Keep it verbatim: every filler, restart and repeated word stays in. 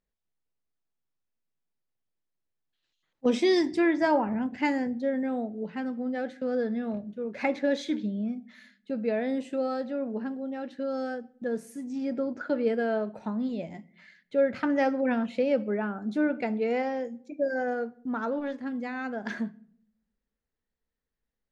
我是就是在网上看的，就是那种武汉的公交车的那种，就是开车视频，就别人说，就是武汉公交车的司机都特别的狂野，就是他们在路上谁也不让，就是感觉这个马路是他们家的。